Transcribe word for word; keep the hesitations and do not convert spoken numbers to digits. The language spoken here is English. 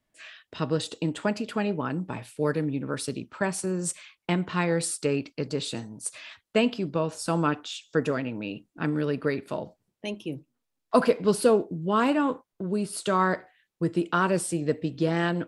Published in twenty twenty-one by Fordham University Press's Empire State Editions. Thank you both so much for joining me. I'm really grateful. Thank you. Okay, well, so why don't we start with the Odyssey that began